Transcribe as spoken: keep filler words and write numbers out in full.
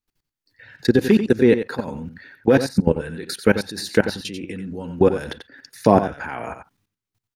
To defeat the Viet Cong, Westmoreland expressed his strategy in one word: firepower.